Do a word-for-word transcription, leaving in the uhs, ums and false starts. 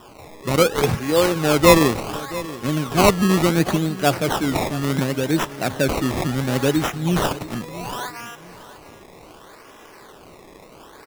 برای احیای مادرش، اینقدر میزنه که این قفص شونه مادرش قفص شونه مادرش نیست.